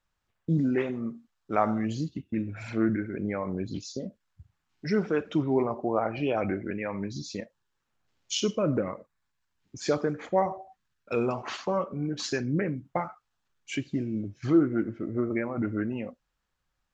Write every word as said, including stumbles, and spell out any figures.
il aime la musique et qu'il veut devenir un musicien, je vais toujours l'encourager à devenir musicien. Cependant, certaines fois, l'enfant ne sait même pas ce qu'il veut, veut, veut vraiment devenir.